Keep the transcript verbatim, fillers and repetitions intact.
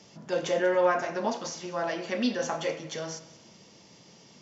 the general ones like the more specific one like you can meet the subject teachers